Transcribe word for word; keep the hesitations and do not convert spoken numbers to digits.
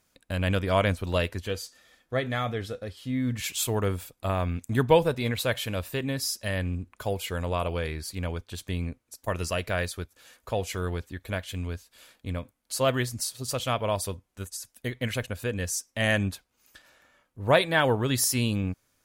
and I know the audience would like, is just right now there's a huge sort of, um, you're both at the intersection of fitness and culture in a lot of ways, you know, with just being part of the zeitgeist with culture, with your connection with, you know, celebrities and such not, but also the intersection of fitness. And right now we're really seeing